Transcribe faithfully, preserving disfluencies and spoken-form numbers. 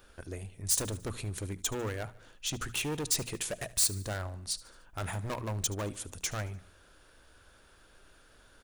Instead of booking for Victoria, she procured a ticket for Epsom Downs and had not long to wait for the train.